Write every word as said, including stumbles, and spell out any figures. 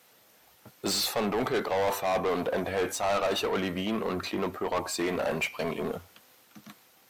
Es ist von dunkelgrauer Farbe und enthält zahlreiche Olivin- und Clinopyroxen-Einsprenglinge.